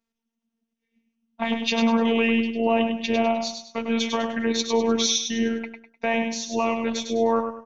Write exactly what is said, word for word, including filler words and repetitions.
I generally like jazz, but this record is oversteered. Thanks, Love Is War.